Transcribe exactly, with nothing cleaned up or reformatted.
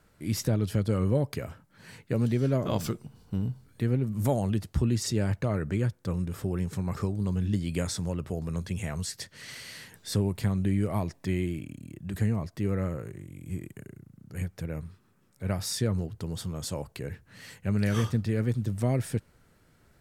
istället för att övervaka. Ja, men det är väl, ja, för, mm. det är väl vanligt polisiärt arbete. Om du får information om en liga som håller på med någonting hemskt, så kan du ju alltid du kan ju alltid göra vad heter det, razzia mot dem och sådana saker. Ja, men jag vet inte jag vet inte varför